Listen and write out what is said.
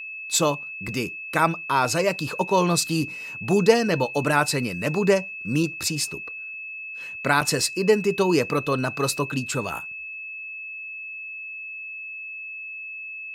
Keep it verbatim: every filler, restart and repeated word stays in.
Co, kdy, kam a za jakých okolností bude nebo obráceně nebude mít přístup. Práce s identitou je proto naprosto klíčová.